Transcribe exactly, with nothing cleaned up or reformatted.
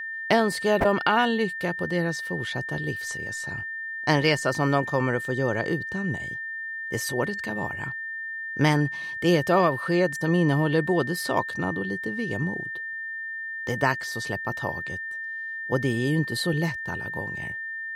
önskar jag dem all lycka på deras fortsatta livsresa. En resa som de kommer att få göra utan mig. Det är så det ska vara. Men det är ett avsked som innehåller både saknad och lite vemod. Det är dags att släppa taget. Och det är ju inte så lätt alla gånger.